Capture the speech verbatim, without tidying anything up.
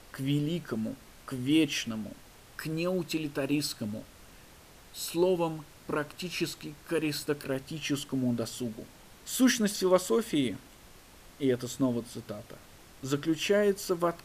к великому, к вечному, к неутилитаристскому, словом, практически к аристократическому досугу. Сущность философии, и это снова цитата, заключается в